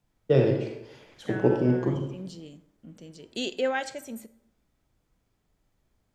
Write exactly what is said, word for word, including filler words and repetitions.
Entende? Isso é um pouquinho Ah, por. entendi, entendi. E eu acho que assim,